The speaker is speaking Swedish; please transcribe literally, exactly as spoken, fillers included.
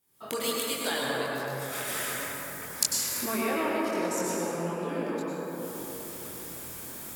På riktigt däremot. Vad gör man?